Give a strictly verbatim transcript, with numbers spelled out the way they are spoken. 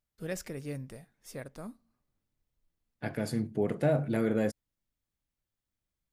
Tú eres creyente, ¿cierto? ¿Acaso importa? La verdad